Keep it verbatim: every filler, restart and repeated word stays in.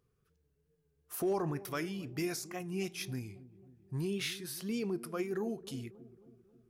Формы Твои бесконечны, неисчислимы Твои руки.